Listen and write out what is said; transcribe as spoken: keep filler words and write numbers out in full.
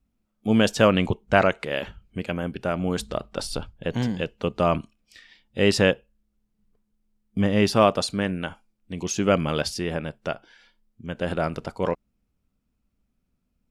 mun mielestä se on niin kuin tärkeä, mikä meidän pitää muistaa tässä, että mm. et, tota, ei se, me ei saatais mennä niin kuin syvemmälle siihen, että me tehdään tätä koronaa